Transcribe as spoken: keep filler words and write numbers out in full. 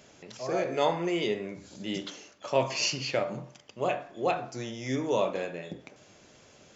So normally in the coffee shop what what do you order then